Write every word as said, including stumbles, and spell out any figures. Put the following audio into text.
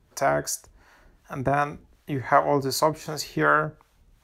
text, and then you have all these options here.